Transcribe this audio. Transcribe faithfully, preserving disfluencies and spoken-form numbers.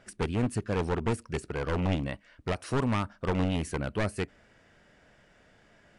experiențe care vorbesc despre româine, platforma României Sănătoase,